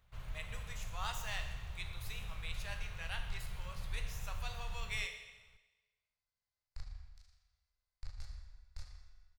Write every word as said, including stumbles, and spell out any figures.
ਮੈਨੂੰ ਵਿਸ਼ਵਾਸ ਹੈ ਕਿ ਤੁਸੀਂ ਹਮੇਸ਼ਾ ਦੀ ਤਰ੍ਹਾਂ ਇਸ ਕੋਰਸ ਵਿੱਚ ਸਫਲ ਹੋਵੋਗੇ।